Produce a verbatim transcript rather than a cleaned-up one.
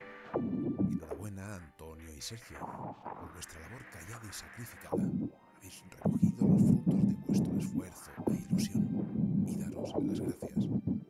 Enhorabuena a Antonio y Sergio por vuestra labor callada y sacrificada. Habéis recogido los frutos de vuestro esfuerzo e ilusión y daros las gracias.